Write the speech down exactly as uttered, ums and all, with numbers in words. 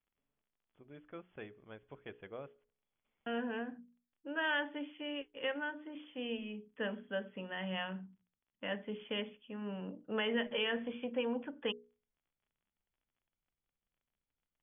Tudo isso que eu sei. Mas por quê? Você gosta? Aham. Não, assisti. Eu não assisti tantos assim, na real. Eu assisti acho que um. Mas eu assisti tem muito tempo.